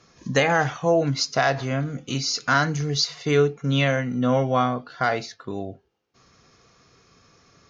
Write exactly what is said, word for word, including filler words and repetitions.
Their home stadium is Andrews Field near Norwalk High School.